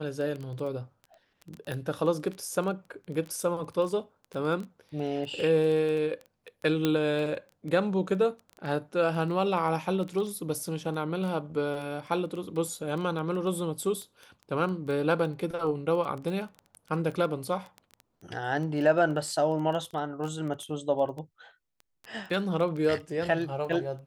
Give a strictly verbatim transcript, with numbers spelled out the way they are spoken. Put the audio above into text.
ولا زي الموضوع ده. انت خلاص جبت السمك جبت السمك طازة، تمام. ماشي. إيه ال جنبه كده هت... هنولع على حلة رز، بس مش هنعملها بحلة رز. بص يا اما هنعمله رز مدسوس، تمام، بلبن كده ونروق على الدنيا. عندك لبن صح؟ عندي لبن، بس اول مره اسمع عن الرز المدسوس ده برضه. يا نهار ابيض، يا خل... نهار خل... ابيض.